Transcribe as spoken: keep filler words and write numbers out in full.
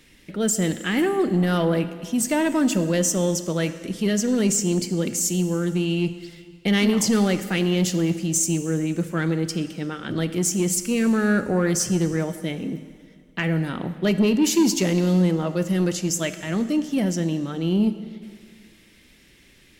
Like, listen, I don't know. Like, he's got a bunch of whistles, but like, he doesn't really seem too like seaworthy. And I no. need to know like financially if he's seaworthy before I'm going to take him on. Like, is he a scammer or is he the real thing? I don't know. Like, maybe she's genuinely in love with him, but she's like, I don't think he has any money.